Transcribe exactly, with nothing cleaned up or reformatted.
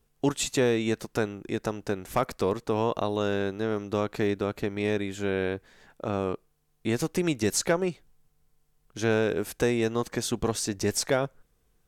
určite je, to ten, je tam ten faktor toho, ale neviem do akej, do akej miery, že uh, je to tými deckami? Že v tej jednotke sú proste decka?